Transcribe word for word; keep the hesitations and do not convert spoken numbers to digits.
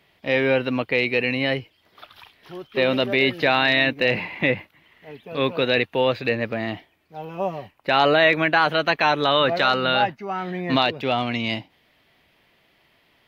ਇਹ ਤਾਂ ਮਕਈ ਕਰਨੀ ਆਈ ਤੇ ਉਹਦਾ ਬੀਜ ਆਏ ਤੇ ਉਹ ਕੋਦਾਰੀ ਪੋਸਟ ਦੇਣੇ ਪਏ ਚੱਲ ਇੱਕ ਮਿੰਟ ਆਸਰਾ ਤਾਂ ਕਰ ਲਓ ਚੱਲ ਮਾਚੂ ਆਵਣੀ ਹੈ